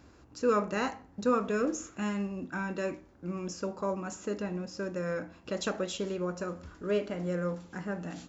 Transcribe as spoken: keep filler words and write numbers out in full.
two of that, two of those, and uh, the mm, so-called mustard and also the ketchup or chili bottle, red and yellow. I have that.